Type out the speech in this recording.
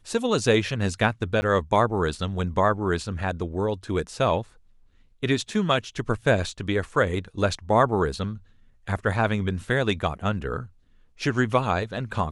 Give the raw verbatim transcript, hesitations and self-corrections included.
Civilization has got the better of barbarism when barbarism had the world to itself. It is too much to profess to be afraid lest barbarism, after having been fairly got under, should revive and conquer